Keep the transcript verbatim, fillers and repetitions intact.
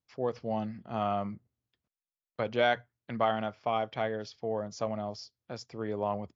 fourth one. Um, but Jack and Byron have five, Tiger has four, and someone else has three, along with